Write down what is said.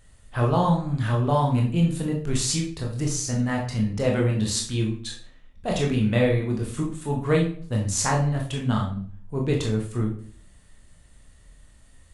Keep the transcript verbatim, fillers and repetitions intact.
How long, how long an infinite pursuit of this and that endeavour and dispute? Better be merry with a fruitful grape than sadden after none, or bitter fruit.